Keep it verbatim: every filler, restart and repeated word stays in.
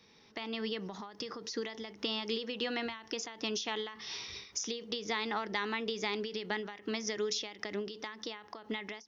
पहने हुए बहुत ही खूबसूरत लगते हैं। अगली वीडियो में मैं आपके साथ इंशाल्लाह स्लीव डिज़ाइन और दामन डिज़ाइन भी रिबन वर्क में ज़रूर शेयर करूंगी, ताकि आपको अपना ड्रेस